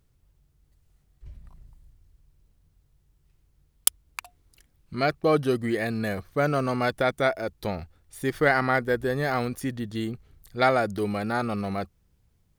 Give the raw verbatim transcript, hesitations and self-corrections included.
Mekpɔ dzogoe ene ƒe nɔnɔmetata etɔ̃ si ƒe amadede nye aŋutiɖiɖi la le dome na nɔnɔme